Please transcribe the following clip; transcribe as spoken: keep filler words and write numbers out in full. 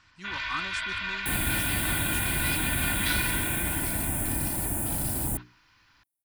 You were honest with me?